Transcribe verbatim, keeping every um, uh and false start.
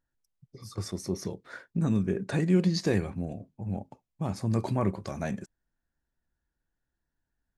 そうそうそうそう。なので、タイ料理自体はもう、もう、まあそんな困ることはないんです。